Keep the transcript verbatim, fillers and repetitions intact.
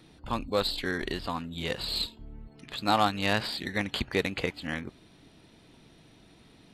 Punkbuster is on yes. If it's not on yes, you're gonna keep getting kicked and you're